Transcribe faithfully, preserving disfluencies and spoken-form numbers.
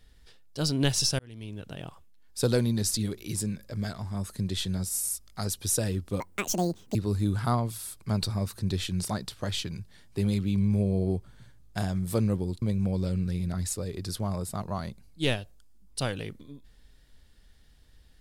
doesn't necessarily mean that they are. So loneliness, you know, isn't a mental health condition as as per se, but actually people who have mental health conditions like depression, they may be more um, vulnerable, being more lonely and isolated as well. Is that right? Yeah, totally.